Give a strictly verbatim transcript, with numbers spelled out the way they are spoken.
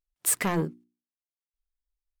使う。